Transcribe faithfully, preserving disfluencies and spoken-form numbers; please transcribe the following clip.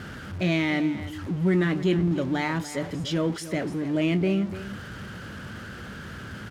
and we're not getting the laughs at the jokes that we're landing.